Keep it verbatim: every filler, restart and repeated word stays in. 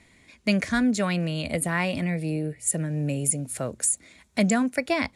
Then come join me as I interview some amazing folks. And don't forget,